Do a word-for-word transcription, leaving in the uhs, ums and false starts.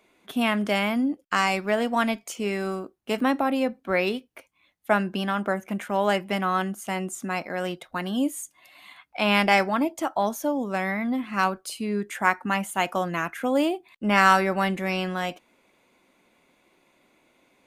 Camden. I really wanted to give my body a break from being on birth control. I've been on since my early twenties, and I wanted to also learn how to track my cycle naturally. Now you're wondering, like,